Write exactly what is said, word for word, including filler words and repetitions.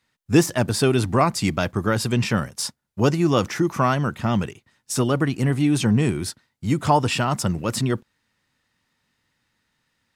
This episode is brought to you by Progressive Insurance. Whether you love true crime or comedy, celebrity interviews or news, you call the shots on what's in your...